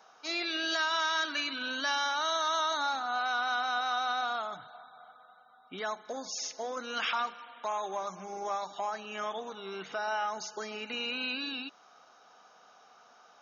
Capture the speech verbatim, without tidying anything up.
إلا لله يقص الحق وهو خير الفاصلين.